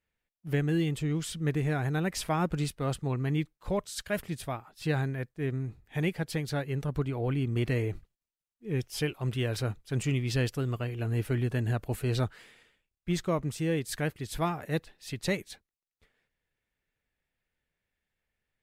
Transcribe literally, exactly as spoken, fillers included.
være med i interviews med det her. Han har ikke svaret på de spørgsmål, men i et kort skriftligt svar siger han, at øh, han ikke har tænkt sig at ændre på de årlige middage, øh, selvom de altså sandsynligvis er i strid med reglerne ifølge den her professor. Biskoppen siger i et skriftligt svar, at, citat,